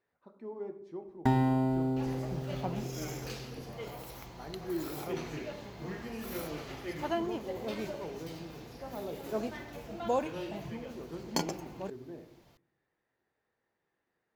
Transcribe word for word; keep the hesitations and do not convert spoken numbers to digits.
학교의 지원 프로그램 사장님 여기 여기 머리 네. 머리 때문에